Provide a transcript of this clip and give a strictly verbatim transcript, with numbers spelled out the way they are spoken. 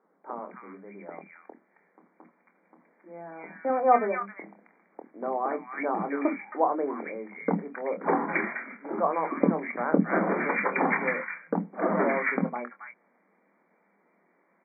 pause the video. Yeah. You want your video? No, I, no, I mean, what I mean is, people, you've got an option on that,